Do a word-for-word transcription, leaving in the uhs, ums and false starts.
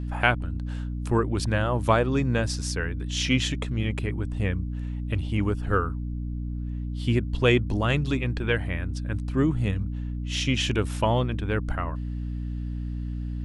happened, for it was now vitally necessary that she should communicate with him and he with her. He had played blindly into their hands, and through him she should have fallen into their power.